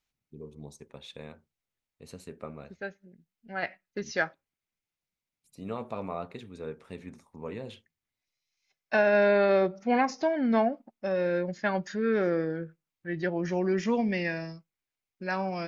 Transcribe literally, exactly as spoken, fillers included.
Le logement, c'est pas cher. Et ça, c'est pas Et mal. ça, c'est... Ouais, c'est sûr. Sinon, à part Marrakech, vous avez prévu d'autres voyages? Euh, pour l'instant, non. Euh, on fait un peu, euh, je vais dire au jour le jour, mais euh, là,